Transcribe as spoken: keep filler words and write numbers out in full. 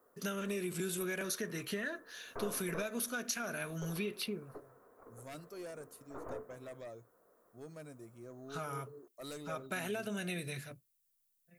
इतना मैंने रिव्यूज वगैरह उसके देखे हैं तो फीडबैक उसका अच्छा आ रहा है, वो मूवी अच्छी है। वन तो यार अच्छी थी, उसका पहला भाग वो मैंने देखी है, वो हाँ, अलग हाँ, पहला तो मैंने भी देखा।